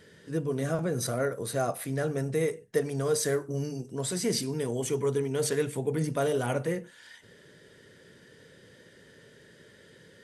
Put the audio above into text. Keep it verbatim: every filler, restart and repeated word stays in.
Te pones a pensar, o sea, finalmente terminó de ser un, no sé si decir un negocio, pero terminó de ser el foco principal el arte